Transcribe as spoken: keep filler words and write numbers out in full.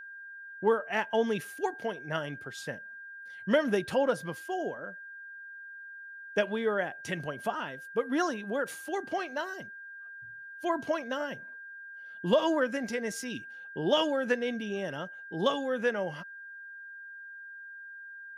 We're at only four point nine percent. Remember, they told us before that we were at ten point five, but really we're at four point nine. four point nine. Lower than Tennessee, lower than Indiana, lower than Ohio.